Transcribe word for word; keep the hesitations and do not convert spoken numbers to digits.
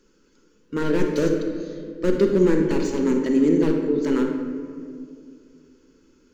Malgrat tot, pot documentar-se el manteniment del culte en el